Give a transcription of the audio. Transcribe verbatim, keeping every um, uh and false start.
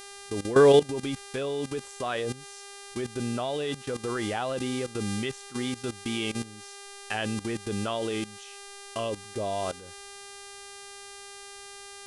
The world will be filled with science, with the knowledge of the reality of the mysteries of beings, and with the knowledge of God.